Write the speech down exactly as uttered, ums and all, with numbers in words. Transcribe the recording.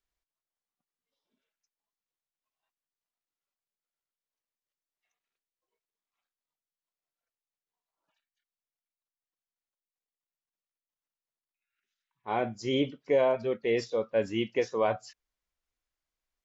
हाँ, जीभ का जो टेस्ट होता है, जीभ के स्वाद